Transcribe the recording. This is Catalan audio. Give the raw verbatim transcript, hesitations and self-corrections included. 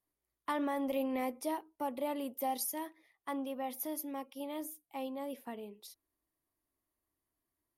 El mandrinatge pot realitzar-se en diverses màquines eina diferents.